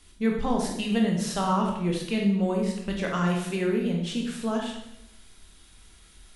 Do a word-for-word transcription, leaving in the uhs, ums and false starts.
Your pulse even and soft, your skin moist, but your eye fiery and cheek flushed.